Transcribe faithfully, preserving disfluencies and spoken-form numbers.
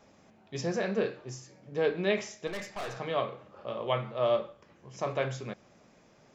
It hasn't ended. It's the next the next part is coming out uh one uh sometime soon.